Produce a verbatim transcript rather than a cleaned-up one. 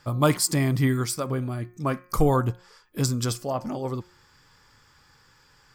a mic stand here so that way my mic cord isn't just flopping all over the